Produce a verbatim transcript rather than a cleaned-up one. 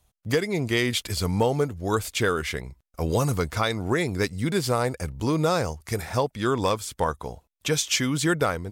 Getting engaged is a moment worth cherishing. A one-of-a-kind ring that you design at Blue Nile can help your love sparkle. Just choose your diamond